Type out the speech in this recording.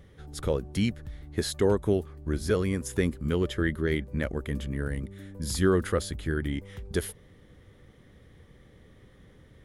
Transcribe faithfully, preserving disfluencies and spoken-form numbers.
Let's call it deep historical resilience. Think military-grade network engineering, zero trust security, def